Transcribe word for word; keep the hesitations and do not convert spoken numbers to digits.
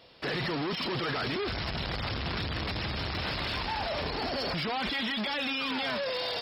Querem que eu lute contra a galinha? Jockey de galinha.